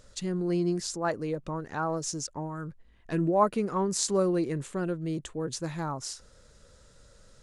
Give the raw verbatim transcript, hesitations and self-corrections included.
Tim leaning slightly upon Alice's arm and walking on slowly in front of me towards the house.